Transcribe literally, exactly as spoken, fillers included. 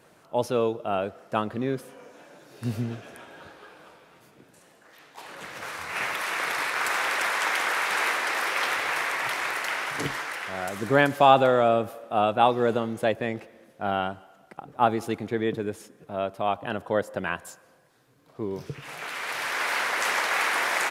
Also, uh, Don Knuth. uh, the grandfather of, of algorithms, I think, uh, obviously contributed to this uh, talk, and of course to Mats, who